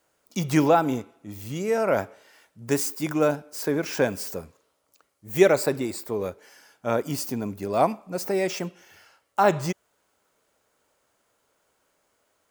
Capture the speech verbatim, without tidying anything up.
и делами вера достигла совершенства. Вера содействовала э, истинным делам настоящим, а